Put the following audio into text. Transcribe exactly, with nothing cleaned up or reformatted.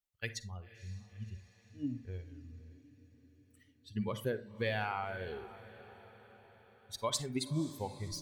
rigtig meget i det. Mm. Øh, så det må også være, være øh, man skal også have en vis mod for at